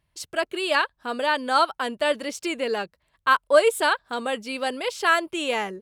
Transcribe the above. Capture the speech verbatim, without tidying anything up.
प्रक्रिया हमरा नव अन्तर्दृष्टि देलक आ ओहिसँ हमर जीवनमे शान्ति आयल।